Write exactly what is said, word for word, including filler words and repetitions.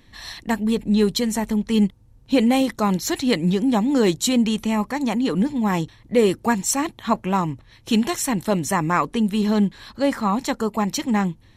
Đặc biệt, nhiều chuyên gia thông tin, hiện nay còn xuất hiện những nhóm người chuyên đi theo các nhãn hiệu nước ngoài để quan sát, học lỏm, khiến các sản phẩm giả mạo tinh vi hơn, gây khó cho cơ quan chức năng.